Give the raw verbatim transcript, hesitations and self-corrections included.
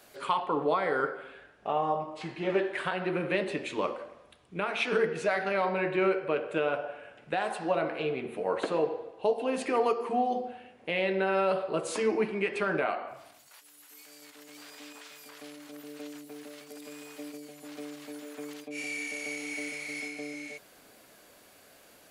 copper wire um, to give it kind of a vintage look. Not sure exactly how I'm going to do it, but uh, that's what I'm aiming for. So hopefully it's going to look cool, and uh, let's see what we can get turned out.